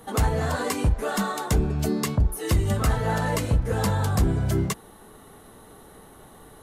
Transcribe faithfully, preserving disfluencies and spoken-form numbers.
Malaika, tu es malaika.